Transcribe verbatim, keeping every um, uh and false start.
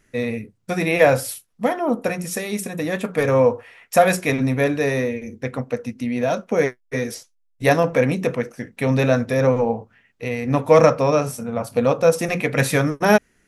eh, tú dirías, bueno, treinta y seis, treinta y ocho, pero sabes que el nivel de, de competitividad, pues, ya no permite pues, que, que un delantero eh, no corra todas las pelotas, tiene que presionar.